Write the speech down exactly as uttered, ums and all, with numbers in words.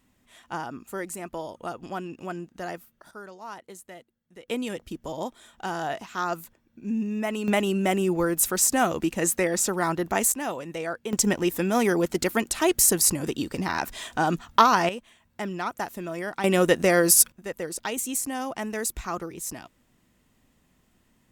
Um, for example, uh, one one that I've heard a lot is that the Inuit people uh, have many, many, many words for snow because they're surrounded by snow and they are intimately familiar with the different types of snow that you can have. Um, I am not that familiar. I know that there's that there's icy snow and there's powdery snow.